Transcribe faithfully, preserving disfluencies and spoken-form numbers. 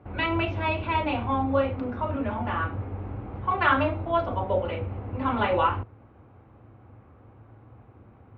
แม่งไม่ใช่แค่ในห้องเว้ยมึงเข้าไปดูในห้องน้ำห้องน้ำแม่งโคตรสกปรกเลยมึงทำอะไรวะ